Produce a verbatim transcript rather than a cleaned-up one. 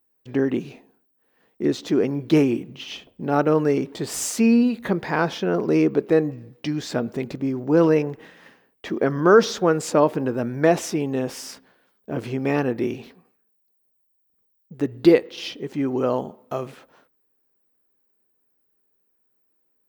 dirty is to engage, not only to see compassionately, but then do something, to be willing to immerse oneself into the messiness of humanity, the ditch, if you will, of